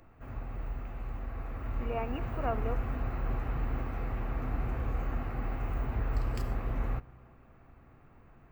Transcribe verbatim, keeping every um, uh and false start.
Леонид Куравлев.